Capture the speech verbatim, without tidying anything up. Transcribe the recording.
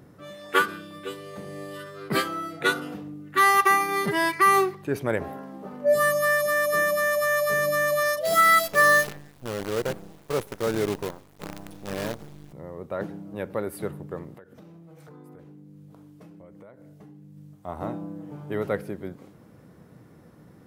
Теперь смотри. Ну, давай так. Просто клади руку. Нет. Вот так. Нет, палец сверху прям так. Стой. Вот так. Ага. И вот так теперь.